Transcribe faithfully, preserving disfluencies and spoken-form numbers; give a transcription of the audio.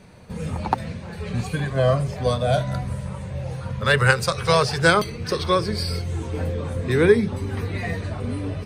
You spin it round like that. And Abraham, tuck the glasses down. Tuck the glasses. You ready?